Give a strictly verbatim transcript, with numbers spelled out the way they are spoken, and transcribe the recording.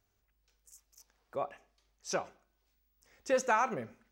Godt. Så, til at starte med,